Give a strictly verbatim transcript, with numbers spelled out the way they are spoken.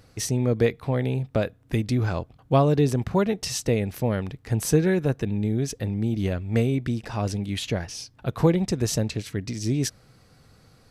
They seem a bit corny, but they do help. While it is important to stay informed, consider that the news and media may be causing you stress. According to the Centers for Disease